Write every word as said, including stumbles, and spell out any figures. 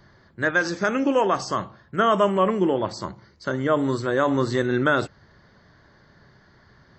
Nə vəzifənin qulu olasan, nə adamların qulu olasan. Sən yalnız və yalnız yenilməz